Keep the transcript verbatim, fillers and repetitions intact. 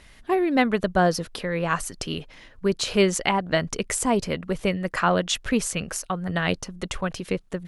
I remember the buzz of curiosity which his advent excited within the college precincts on the night of the twenty-fifth of